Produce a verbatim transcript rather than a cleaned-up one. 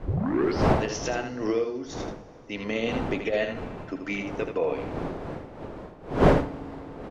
The sun rose, the men began to beat the boy.